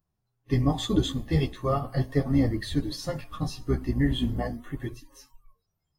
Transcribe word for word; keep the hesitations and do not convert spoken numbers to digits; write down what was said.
Des morceaux de son territoire alternaient avec ceux de cinq principautés musulmanes plus petites.